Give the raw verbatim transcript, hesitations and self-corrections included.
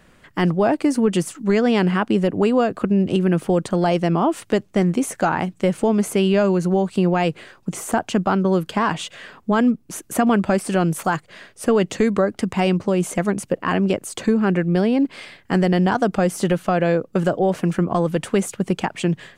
And workers were just really unhappy that WeWork couldn't even afford to lay them off. But then this guy, their former C E O, was walking away with such a bundle of cash. One, someone posted on Slack, "So we're too broke to pay employees severance, but Adam gets two hundred million dollars. And then another posted a photo of the orphan from Oliver Twist with the caption,